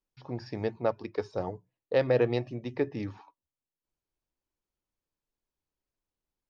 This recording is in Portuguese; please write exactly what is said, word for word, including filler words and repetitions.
de conhecimento na aplicação é meramente indicativo.